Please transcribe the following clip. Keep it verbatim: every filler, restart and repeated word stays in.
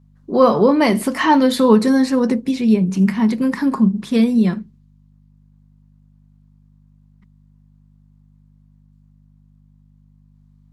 我我每次看的时候，我真的是我得闭着眼睛看，就跟看恐怖片一样。